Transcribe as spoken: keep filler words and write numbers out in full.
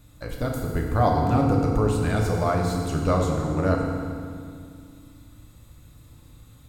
If that's the big problem, not that the person has a license or doesn't or whatever.